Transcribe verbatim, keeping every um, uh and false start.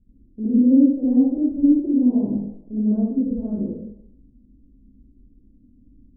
And he made Seraphim prince of all, and thus he departed.